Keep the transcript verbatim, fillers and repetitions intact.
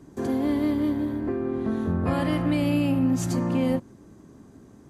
What it means to give